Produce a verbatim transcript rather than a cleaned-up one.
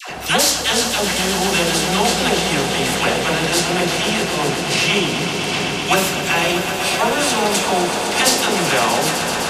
This is a duo that is not in a key of B flat, but it is in a key of G with a horizontal piston valve